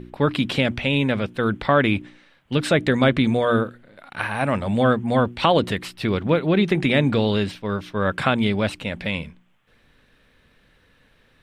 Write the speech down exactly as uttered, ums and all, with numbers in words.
quirky campaign of a third party. Looks like there might be more, I don't know, more more politics to it. What what do you think the end goal is for, for a Kanye West campaign?